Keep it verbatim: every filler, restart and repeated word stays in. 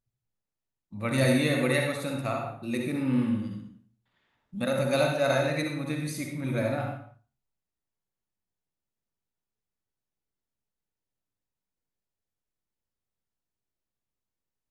बढ़िया, ये बढ़िया क्वेश्चन था। लेकिन मेरा तो गलत जा रहा है, लेकिन मुझे भी सीख मिल रहा है ना।